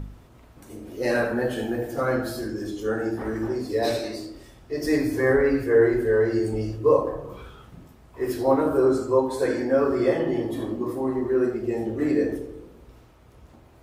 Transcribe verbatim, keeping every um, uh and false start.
And I've mentioned many times through this journey through Ecclesiastes, it's a very, very, very unique book. It's one of those books that you know the ending to before you really begin to read it.